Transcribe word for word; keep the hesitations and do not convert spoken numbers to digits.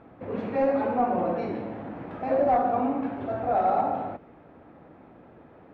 पुष्पे अन्नं भवति एतदर्थं तत्र